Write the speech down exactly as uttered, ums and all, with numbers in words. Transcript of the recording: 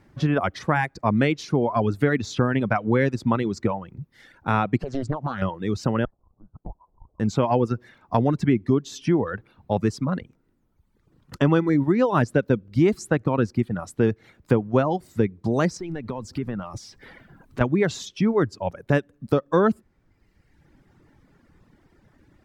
I tracked, I made sure I was very discerning about where this money was going uh, because it was not my own, it was someone else. And so I was, a, I wanted to be a good steward of this money. And when we realize that the gifts that God has given us, the, the wealth, the blessing that God's given us, that we are stewards of it, that the earth